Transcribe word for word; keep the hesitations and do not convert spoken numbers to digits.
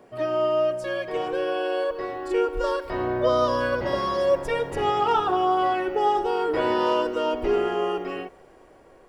Go together to pluck one mountain time all around the blooming